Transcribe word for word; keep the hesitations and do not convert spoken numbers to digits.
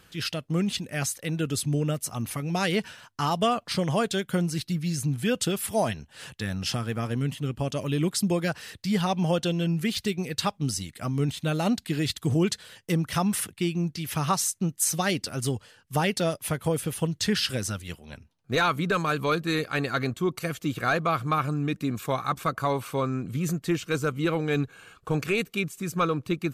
die Stadt München erst Ende des Monats Anfang Mai. Aber schon heute können sich die Wiesenwirte freuen. Denn Charivari-München-Reporter Olli Luxemburger, die haben heute einen wichtigen Etappensieg am Münchner Landgericht geholt im Kampf gegen die verhassten Zweit-, also Weiterverkäufe von Tischreservierungen. Ja, wieder mal wollte eine Agentur kräftig Reibach machen mit dem Vorabverkauf von Wiesentischreservierungen. Konkret geht's diesmal um Tickets